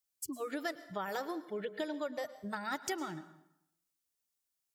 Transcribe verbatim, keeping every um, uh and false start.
മുഴുവൻ വളവും പുഴുക്കളും കൊണ്ട് നാറ്റമാണ്.